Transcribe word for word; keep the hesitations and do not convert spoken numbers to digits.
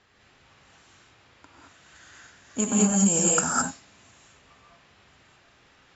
И в Ивантеевках.